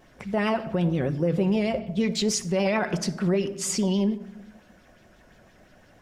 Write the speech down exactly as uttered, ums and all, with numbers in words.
that when you're living it, you're just there. It's a great scene.